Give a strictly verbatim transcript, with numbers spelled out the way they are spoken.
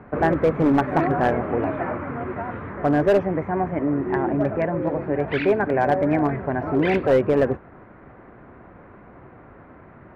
importante es el masaje cardiovascular. Cuando nosotros empezamos a investigar un poco sobre este tema, que la verdad teníamos desconocimiento de qué es lo que